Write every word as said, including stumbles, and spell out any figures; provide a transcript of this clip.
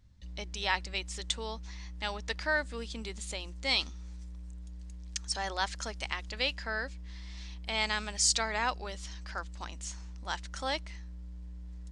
it deactivates the tool. Now with the curve we can do the same thing. So I left click to activate curve, and I'm going to start out with curve points. Left click,